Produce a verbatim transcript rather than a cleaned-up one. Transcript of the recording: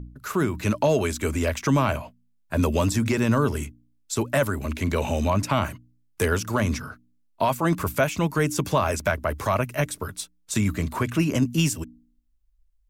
crew can always go the extra mile, and the ones who get in early so everyone can go home on time. There's Grainger, offering professional-grade supplies backed by product experts so you can quickly and easily